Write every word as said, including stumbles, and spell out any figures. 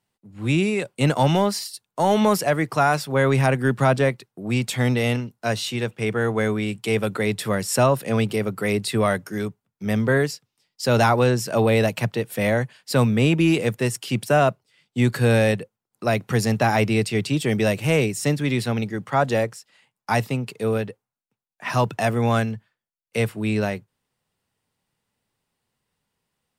We, in almost almost every class where we had a group project, we turned in a sheet of paper where we gave a grade to ourselves and we gave a grade to our group members. So that was a way that kept it fair. So maybe if this keeps up, you could like present that idea to your teacher and be like, hey, since we do so many group projects, I think it would help everyone if we like